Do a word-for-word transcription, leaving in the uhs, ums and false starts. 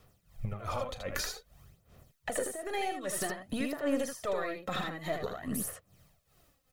No hot takes. As a seven a m listener, you value the story behind the headlines.